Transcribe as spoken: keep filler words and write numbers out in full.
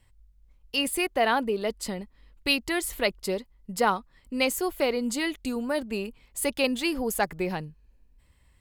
ਇਸੇ ਤਰ੍ਹਾਂ ਦੇ ਲੱਛਣ ਪੇਟਰਸ ਫ੍ਰੈਕਚਰ ਜਾਂ ਨੈਸੋਫੈਰਿੰਜਲ ਟਿਊਮਰ ਦੇ ਸੈਕੰਡਰੀ ਹੋ ਸਕਦੇ ਹਨ।